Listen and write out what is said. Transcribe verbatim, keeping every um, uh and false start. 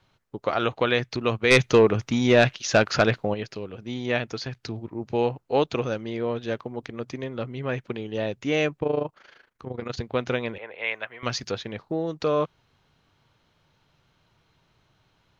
a los cuales tú los ves todos los días, quizás sales con ellos todos los días, entonces tus grupos, otros de amigos, ya como que no tienen la misma disponibilidad de tiempo, como que no se encuentran en, en- en las mismas situaciones juntos.